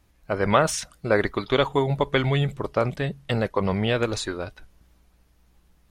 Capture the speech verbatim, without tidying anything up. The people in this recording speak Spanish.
Además, la agricultura juega un papel muy importante en la economía de la ciudad.